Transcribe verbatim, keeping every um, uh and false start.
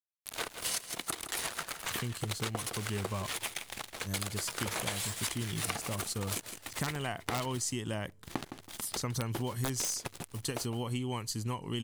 thinking so much probably about um, just give guys opportunities and stuff. So it's kind of like, I always see it like sometimes what his objective, what he wants is not really